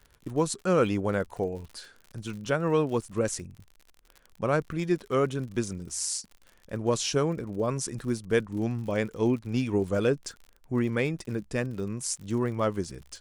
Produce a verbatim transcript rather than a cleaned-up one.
It was early when I called, and the general was dressing. But I pleaded urgent business, and was shown at once into his bedroom by an old negro valet, who remained in attendance during my visit.